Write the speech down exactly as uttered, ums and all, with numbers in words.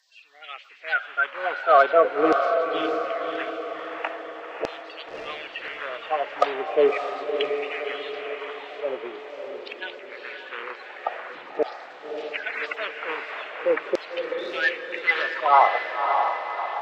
Right off the bat, and by doing so, I don't believe it's telecommunications. One of these. Just, just, just, just, just, just,